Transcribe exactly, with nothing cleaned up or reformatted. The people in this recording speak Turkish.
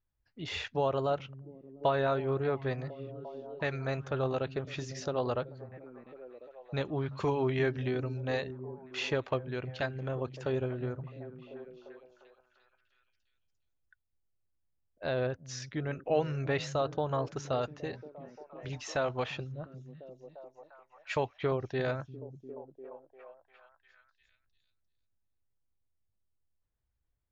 İş bu aralar bayağı yoruyor beni. Hem mental olarak hem fiziksel olarak. Ne uyku uyuyabiliyorum ne bir şey yapabiliyorum. Kendime vakit ayırabiliyorum. Evet, günün on beş saati on altı saati bilgisayar başında. Çok yordu ya.